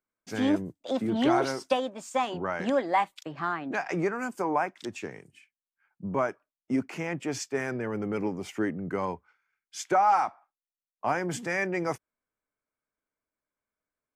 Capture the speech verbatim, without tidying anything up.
If you, if you, you gotta, stay the same, right. you're left behind. Now, you don't have to like the change, but you can't just stand there in the middle of the street and go, stop, I am standing a